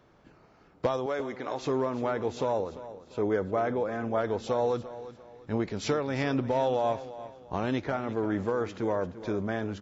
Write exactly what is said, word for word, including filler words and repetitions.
By the way, we can also run Waggle Solid. So we have Waggle and Waggle Solid, and we can certainly hand the ball off on any kind of a reverse to our to the man who's